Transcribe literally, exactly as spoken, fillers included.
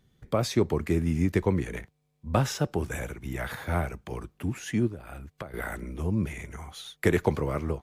Espacio porque Didi te conviene. Vas a poder viajar por tu ciudad pagando menos. ¿Querés comprobarlo?